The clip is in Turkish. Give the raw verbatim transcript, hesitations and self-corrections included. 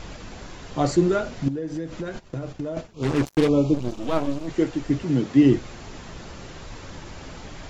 Aslında lezzetler, tatlar ekstralarda bulunur. Yani köfte kötü mü? Değil.